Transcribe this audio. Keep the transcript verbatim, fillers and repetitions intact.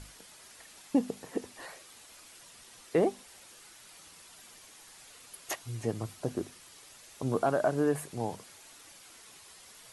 え全然全く。もう、あれ、あれです。も